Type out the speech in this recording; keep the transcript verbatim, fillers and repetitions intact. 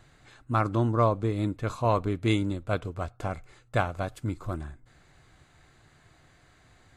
مردم را به انتخاب بین بد و بدتر دعوت می کنند.